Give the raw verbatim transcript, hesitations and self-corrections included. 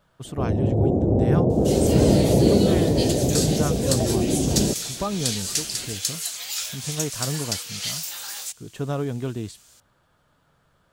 것으로 알려지고 있는데요. 김종대 민주당 의원과 국방위원이었죠, 국회에서. 좀 생각이 다른 것 같습니다. 그 전화로 연결돼 있습니다.